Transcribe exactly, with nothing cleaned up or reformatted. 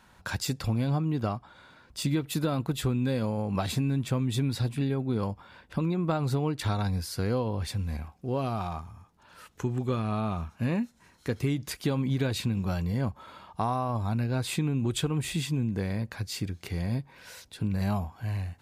같이 동행합니다. 지겹지도 않고 좋네요. 맛있는 점심 사주려고요. 형님 방송을 자랑했어요 하셨네요. 와, 부부가 에? 그러니까 데이트 겸 일하시는 거 아니에요. 아, 아내가 쉬는 모처럼 쉬시는데 같이 이렇게 좋네요. 에.